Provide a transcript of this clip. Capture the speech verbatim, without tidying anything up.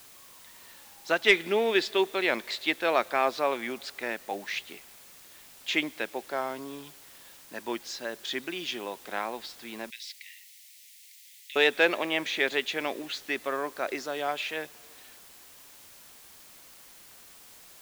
Za těch dnů vystoupil Jan Křtitel a kázal v judské poušti. Čiňte pokání, neboť se přiblížilo království nebeské. To je ten, o němž je řečeno ústy proroka Izajáše.